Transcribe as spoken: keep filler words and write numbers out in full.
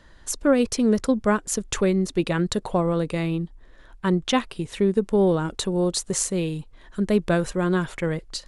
Aspirating little brats of twins began to quarrel again, and Jackie threw the ball out towards the sea, and they both ran after it.